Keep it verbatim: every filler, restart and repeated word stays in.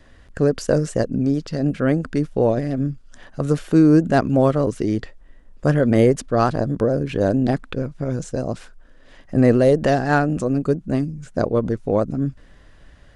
Calypso set meat and drink before him, of the food that mortals eat, but her maids brought ambrosia and nectar for herself, and they laid their hands on the good things that were before them.